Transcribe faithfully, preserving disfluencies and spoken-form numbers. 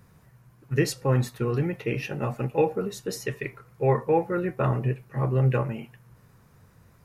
This points to a limitation of an overly specific or overly bounded problem domain.